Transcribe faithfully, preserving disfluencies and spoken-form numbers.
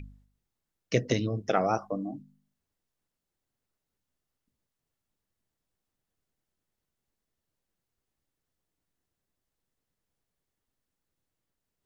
que tenga un trabajo, ¿no?